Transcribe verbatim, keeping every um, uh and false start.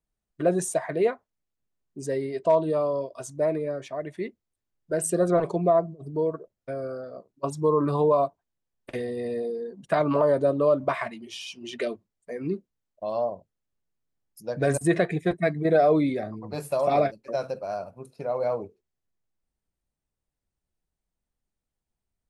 البلاد الساحليه زي ايطاليا، اسبانيا، مش عارف ايه. بس لازم أن يكون معاك باسبور، آه، باسبور اللي هو آه، بتاع المايه ده، اللي هو البحري، مش مش جو. فاهمني؟ اه، بس ده بس كده. دي تكلفتها كبيره قوي كنت يعني، لسه اقول تدفع لك ده لك. كده هتبقى فلوس كتير قوي قوي.